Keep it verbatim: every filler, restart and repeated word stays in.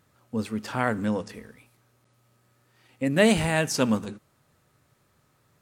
was retired military. And they had some of the